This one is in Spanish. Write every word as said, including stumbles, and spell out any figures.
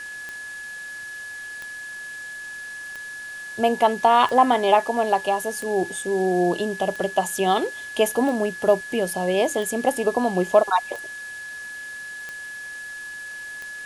Me encanta la manera como en la que hace su, su interpretación, que es como muy propio, ¿sabes? Él siempre ha sido como muy formal.